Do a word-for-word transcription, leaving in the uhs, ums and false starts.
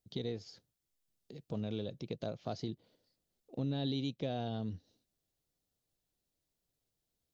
quieres eh, ponerle la etiqueta fácil, una lírica